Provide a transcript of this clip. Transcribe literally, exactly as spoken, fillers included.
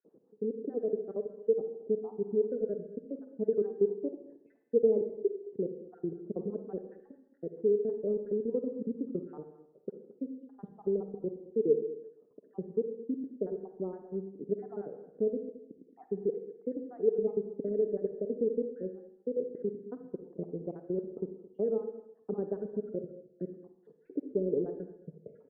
nicht mehr, wenn ich rausgehe, die Mode oder die Titel oder so, die Realität bekommen hat, weil ich erzählt habe, und dann nur noch Lügen war. Das ist nicht verstanden, was es geht. Also so tief der einfach war, ich selber völlig, also die Existenz war eben, was ich werde, der das ganze Leben ist, in die Fachbereiche sagen ist und selber, aber da ist es wirklich speziell immer das